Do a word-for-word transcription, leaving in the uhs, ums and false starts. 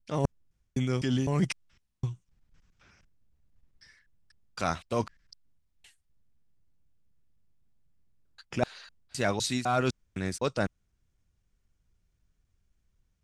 Oh, lindo, qué lindo. Ay, qué- Acá, toca, claro, si hago sí, claro, si tienes otra,